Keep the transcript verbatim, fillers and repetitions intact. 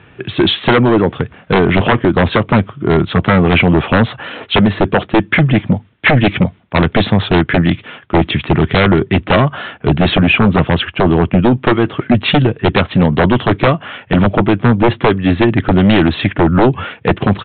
C'est, c'est la mauvaise entrée. Euh, je crois que dans certains, euh, certaines régions de France, jamais c'est porté publiquement, publiquement, par la puissance publique, collectivité locale, État, euh, des solutions, des infrastructures de retenue d'eau peuvent être utiles et pertinentes. Dans d'autres cas, elles vont complètement déstabiliser l'économie et le cycle de l'eau, être contre